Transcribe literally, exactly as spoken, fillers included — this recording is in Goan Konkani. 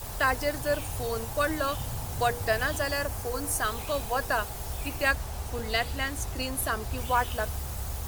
ताजेर जर फोन पडलो पडटना जाल्यार फोन सामको वता कित्याक फुडल्यांतल्यान स्क्रीन सामकी वाट लागता